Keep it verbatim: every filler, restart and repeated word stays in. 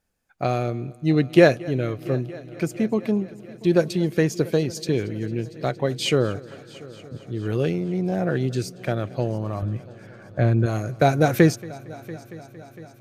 um, you would get, you know, from because people can do that to you face to face too. You're just not quite sure. You really mean that, or are you just kind of pulling one on me? And uh, that that face